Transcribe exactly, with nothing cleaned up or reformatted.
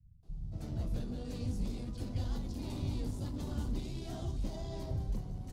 My family is here to guide me. Yes, I know I'll be okay.